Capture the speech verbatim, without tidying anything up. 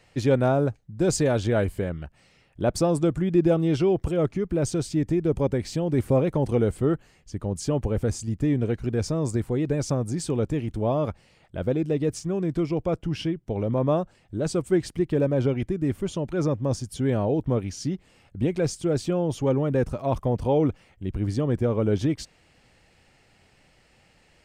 régionale de C H G A F M. L'absence de pluie des derniers jours préoccupe la Société de protection des forêts contre le feu. Ces conditions pourraient faciliter une recrudescence des foyers d'incendie sur le territoire. La vallée de la Gatineau n'est toujours pas touchée pour le moment. La Sopfeu explique que la majorité des feux sont présentement situés en Haute-Mauricie. Bien que la situation soit loin d'être hors contrôle, les prévisions météorologiques